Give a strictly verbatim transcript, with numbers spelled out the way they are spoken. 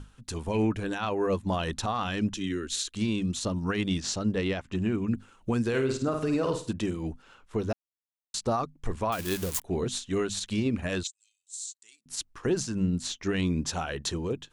devote an hour of my time to your scheme some rainy Sunday afternoon when there is nothing else to do for that stock, provided, of course, your scheme has state's prison string tied to it.